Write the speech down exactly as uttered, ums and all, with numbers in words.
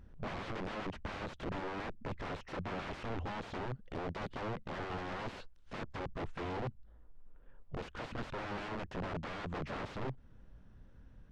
However, that which passes to the right becomes tribulation also, and decay and loss, that they profane. Was Christmas no longer to their day of rejoicing?